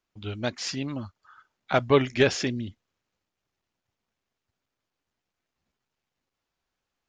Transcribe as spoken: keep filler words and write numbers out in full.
de Maxime Abolgassemi.